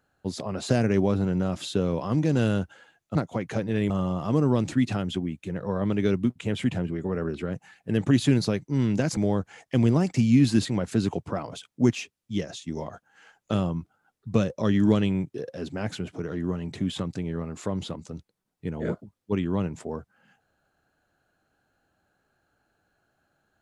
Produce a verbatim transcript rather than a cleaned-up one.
on a Saturday wasn't enough. So I'm going to, I'm not quite cutting it anymore. Uh, I'm going to run three times a week, and, or I'm going to go to boot camps three times a week, or whatever it is, right? And then pretty soon it's like, mm, that's more. And we like to use this in my physical prowess, which, yes, you are. Um, but are you running, as Maximus put it, are you running to something? Are you running from something? You know, yeah. what, what are you running for?